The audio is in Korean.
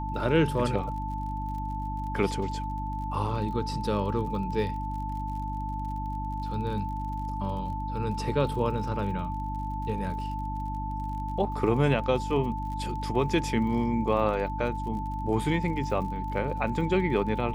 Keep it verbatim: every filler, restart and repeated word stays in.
나를 좋아하는 그렇죠, 그렇죠. 아 이거 진짜 어려운 건데 저는 어 저는 제가 좋아하는 사람이랑 연애하기. 어 그러면 약간 좀 두 번째 질문과 약간 좀 모순이 생기지 않을까요? 안정적인 연애를